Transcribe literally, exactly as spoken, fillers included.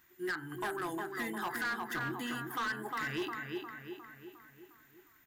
銀澳路勸學生早啲返屋企